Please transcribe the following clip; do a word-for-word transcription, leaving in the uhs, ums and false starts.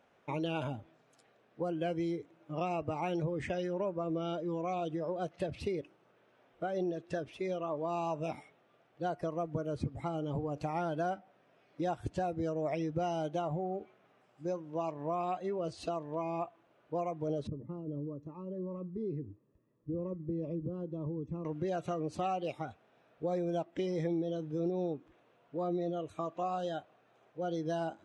معناها، والذي غاب عنه شيء ربما يراجع التفسير، فإن التفسير واضح، لكن ربنا سبحانه وتعالى يختبر عباده بالضراء والسراء، وربنا سبحانه وتعالى يربيهم، يربي عباده تربية صالحة وينقيهم من الذنوب ومن الخطايا. ولذا